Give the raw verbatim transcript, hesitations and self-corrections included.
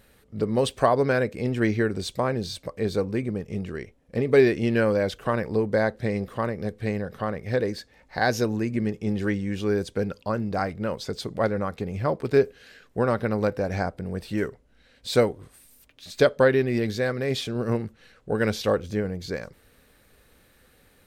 The most problematic injury here to the spine is is a ligament injury. Anybody that you know that has chronic low back pain, chronic neck pain, or chronic headaches has a ligament injury usually that's been undiagnosed. That's why they're not getting help with it. We're not going to let that happen with you. So step right into the examination room. We're going to start to do an exam.